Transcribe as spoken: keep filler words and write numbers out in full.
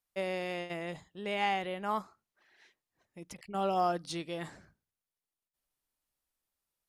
eh, le ere, no? Le tecnologiche.